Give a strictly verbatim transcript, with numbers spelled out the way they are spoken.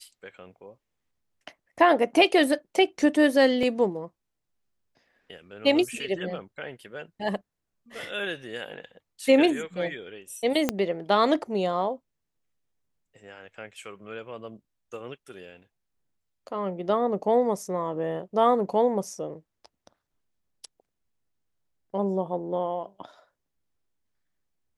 Tik be kanka o. Kanka tek öze- tek kötü özelliği bu mu? Yani ben ona bir Temiz şey biri mi? diyemem kanki ben. Ben öyle diye yani. Temiz Çıkarıyor mi? koyuyor reis. Temiz biri mi? Dağınık mı ya? E Yani kanki çorabını öyle yapan adam dağınıktır yani. Kanki dağınık olmasın abi. Dağınık olmasın. Allah Allah.